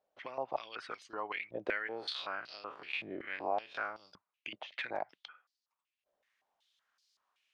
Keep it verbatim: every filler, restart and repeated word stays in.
twelve hours of rowing, and there is sign of you and lie down on the beach to nap.